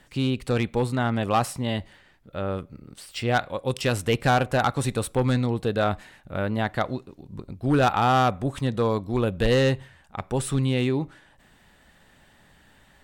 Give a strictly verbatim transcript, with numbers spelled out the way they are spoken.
ktorý poznáme vlastne od čias Descartes, ako si to spomenul, teda nejaká guľa A buchne do gule B a posunie ju.